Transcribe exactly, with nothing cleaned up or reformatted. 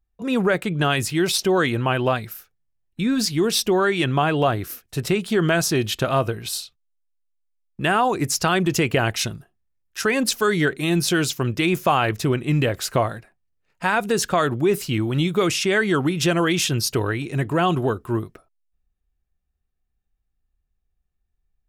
Help me recognize your story in my life. Use your story in my life to take your message to others. Now it's time to take action. Transfer your answers from day five to an index card. Have this card with you when you go share your regeneration story in a groundwork group.